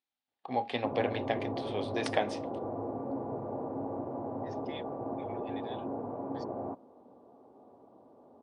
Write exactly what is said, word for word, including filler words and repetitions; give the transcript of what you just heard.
como que no permitan que tus ojos descansen. Es que, por lo general, pues,